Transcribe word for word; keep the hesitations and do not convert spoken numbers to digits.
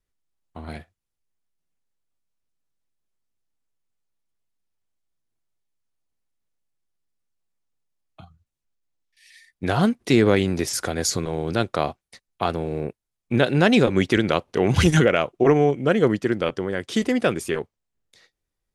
はい。なんて言えばいいんですかね、その、なんか、あの、な、何が向いてるんだって思いながら、俺も何が向いてるんだって思いながら聞いてみたんですよ。